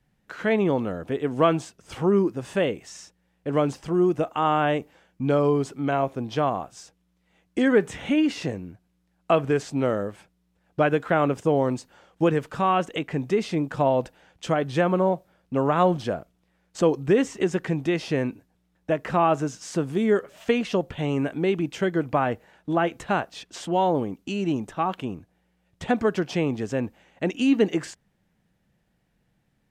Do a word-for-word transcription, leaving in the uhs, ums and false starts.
cranial nerve. It, it runs through the face. It runs through the eye, nose, mouth, and jaws. Irritation of this nerve by the crown of thorns would have caused a condition called trigeminal neuralgia. So this is a condition that causes severe facial pain that may be triggered by light touch, swallowing, eating, talking, temperature changes, and, and even ex-